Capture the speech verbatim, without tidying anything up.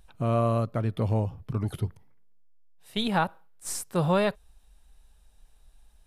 tady toho produktu. Fíhat z toho, jak